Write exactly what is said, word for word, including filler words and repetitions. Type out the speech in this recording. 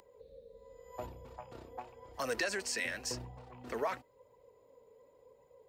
On the desert sands, the rock